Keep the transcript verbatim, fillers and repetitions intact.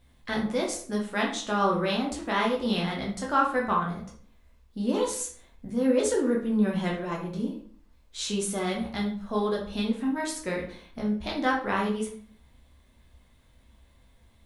At this, the French doll ran to Raggedy Ann and took off her bonnet. "Yes, there is a rip in your head, Raggedy," she said, and pulled a pin from her skirt and pinned up Raggedy's